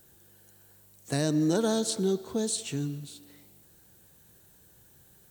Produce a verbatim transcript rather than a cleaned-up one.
them that ask no questions,